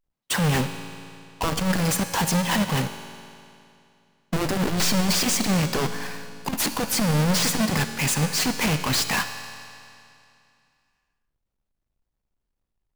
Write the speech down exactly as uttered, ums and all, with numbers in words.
종료. 어딘가에서 터진 혈관. 모든 의심을 씻으려 해도 꼬치꼬치 묻는 시선들 앞에서 실패할 것이다.